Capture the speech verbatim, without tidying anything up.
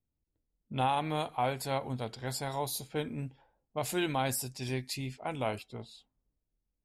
Name, Alter und Adresse herauszufinden, war für den Meisterdetektiv ein Leichtes.